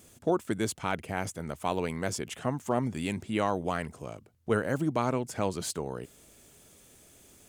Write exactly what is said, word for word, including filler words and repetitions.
Support for this podcast and the following message come from the N P R Wine Club, where every bottle tells a story.